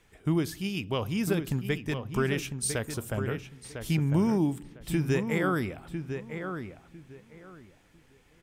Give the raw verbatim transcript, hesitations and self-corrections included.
Who is he? Well, he's Who a convicted well, he's British a convicted sex offender. British sex he offender. moved he to the moved area. To the area.